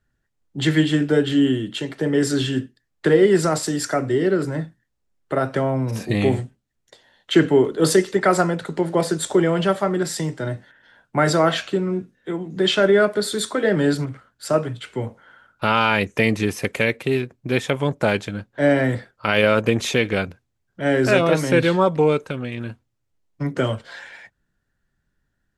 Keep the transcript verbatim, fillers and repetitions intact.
dividida de. Tinha que ter mesas de três a seis cadeiras, né? Pra ter um. O Sim. povo. Tipo, eu sei que tem casamento que o povo gosta de escolher onde a família senta, né? Mas eu acho que não- eu deixaria a pessoa escolher mesmo, sabe? Tipo, Ah, entendi. Você quer que deixe à vontade, né? é, Aí a ordem de chegada. é, É, eu acho que seria exatamente. uma boa também, né? Então.